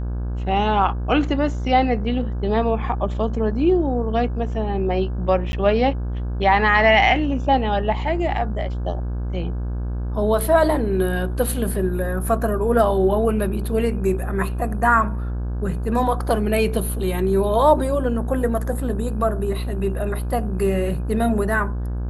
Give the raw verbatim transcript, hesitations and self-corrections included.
فقلت بس يعني اديله اهتمام وحقه الفترة دي، ولغاية مثلا ما يكبر شوية، يعني على الأقل سنة ولا حاجة أبدأ أشتغل تاني. هو فعلا الطفل في الفترة الأولى أو أول ما بيتولد بيبقى محتاج دعم واهتمام أكتر من أي طفل. يعني هو اه بيقول إن كل ما الطفل بيكبر بيح- بيبقى محتاج اهتمام ودعم،